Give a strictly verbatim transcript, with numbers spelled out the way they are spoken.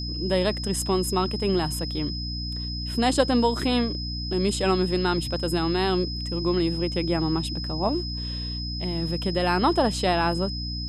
direct response marketing לעסקים. לפני שאתם בורחים, למי שלא מבין מה המשפט הזה אומר, תרגום לעברית יגיע ממש בקרוב. וכדי לענות על השאלה הזאת,